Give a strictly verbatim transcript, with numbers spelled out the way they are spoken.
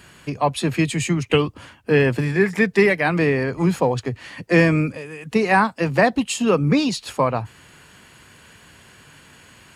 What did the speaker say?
op til fireogtyve syv's død, øh, fordi det er lidt det, jeg gerne vil udforske. Øh, det er, hvad betyder mest for dig?